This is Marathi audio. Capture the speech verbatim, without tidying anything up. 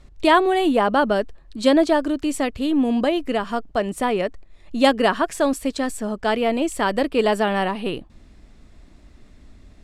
त्यामुळे याबाबत जनजागृतीसाठी मुंबई ग्राहक पंचायत या ग्राहक संस्थेच्या सहकार्याने सादर केला जाणार आहे.